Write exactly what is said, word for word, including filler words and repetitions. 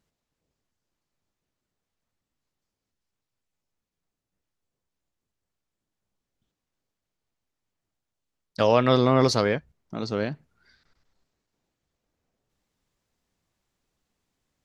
Oh, no, no, no lo sabía. No lo sabía.